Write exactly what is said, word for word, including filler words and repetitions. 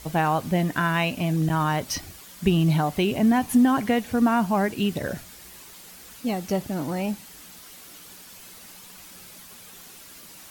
out, then I am not being healthy, and that's not good for my heart either. Yeah, definitely.